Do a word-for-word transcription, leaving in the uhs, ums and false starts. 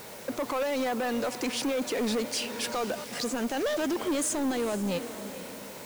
Pokolenia będą w tych śmieciach żyć. Szkoda. Chryzantemy według mnie są najładniejsze.